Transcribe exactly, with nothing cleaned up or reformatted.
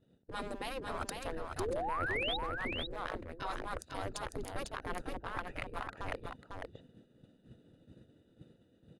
On the May, on the May, on the May, on the May, on the May, on the May, on the May,